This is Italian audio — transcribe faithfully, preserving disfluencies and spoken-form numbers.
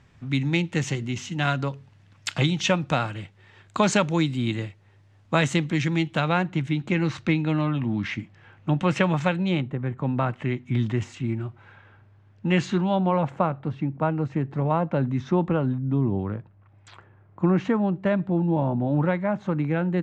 Probabilmente sei destinato a inciampare. Cosa puoi dire? Vai semplicemente avanti finché non spengono le luci. Non possiamo fare niente per combattere il destino. Nessun uomo l'ha fatto sin quando si è trovato al di sopra del dolore. Conoscevo un tempo un uomo, un ragazzo di grande